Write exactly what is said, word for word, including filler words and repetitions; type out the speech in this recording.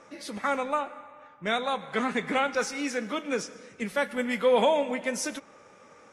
Subhanallah. May Allah grant, grant us ease and goodness. In fact, when we go home, we can sit